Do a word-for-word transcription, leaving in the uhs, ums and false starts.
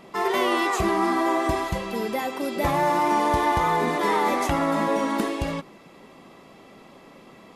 Лечу туда, куда